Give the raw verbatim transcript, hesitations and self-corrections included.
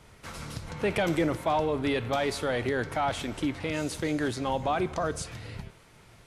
I think I'm going to follow the advice right here. Caution, keep hands, fingers, and all body parts